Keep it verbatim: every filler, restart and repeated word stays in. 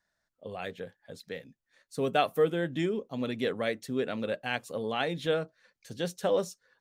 Elijah has been. So without further ado, I'm going to get right to it. I'm going to ask Elijah to just tell us